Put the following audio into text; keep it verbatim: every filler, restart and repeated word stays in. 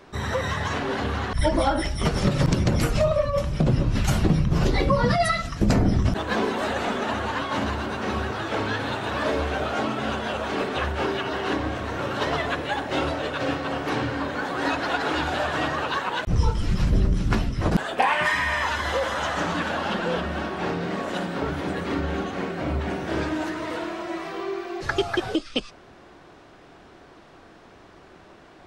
Oh God! Ay, kung ano yan?